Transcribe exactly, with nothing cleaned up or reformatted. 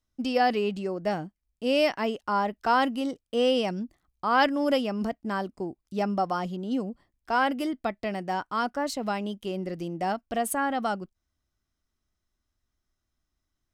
India ರೇಡಿಯೊದ AIR Kargil am ಆರುನೂರ ಎಂಬತ್ತ್ನಾಲ್ಕು ಎಂಬ ವಾಹಿನಿಯು ಕಾರ್ಗಿಲ್ ಪಟ್ಟಣದ ಆಕಾಶವಾಣಿ ಕೇಂದ್ರದಿಂದ ಪ್ರಸಾರವಾಗುತ್ತದೆ.